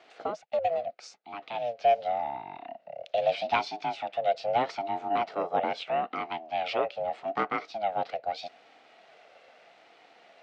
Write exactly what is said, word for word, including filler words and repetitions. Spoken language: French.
France et Benelux. La qualité de... et l'efficacité surtout de Tinder, c'est de vous mettre en relation avec des gens qui ne font pas partie de votre écosystème.